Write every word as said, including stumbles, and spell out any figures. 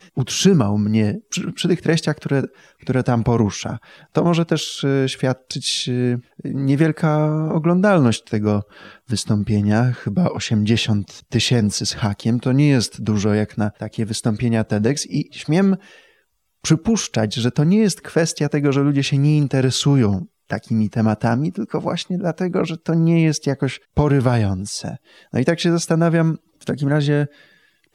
utrzymał mnie przy, przy tych treściach, które, które tam porusza. To może też świadczyć niewielka oglądalność tego wystąpienia, chyba osiemdziesiąt tysięcy z hakiem. To nie jest dużo jak na takie wystąpienia TEDx i śmiem przypuszczać, że to nie jest kwestia tego, że ludzie się nie interesują takimi tematami, tylko właśnie dlatego, że to nie jest jakoś porywające. No i tak się zastanawiam w takim razie,